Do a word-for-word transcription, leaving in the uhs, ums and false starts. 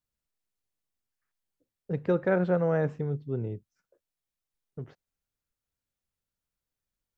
Aquele carro já não é assim muito bonito.